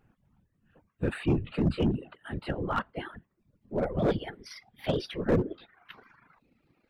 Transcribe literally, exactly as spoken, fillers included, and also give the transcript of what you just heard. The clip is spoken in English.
The feud continued until lockdown, where Williams faced Rude.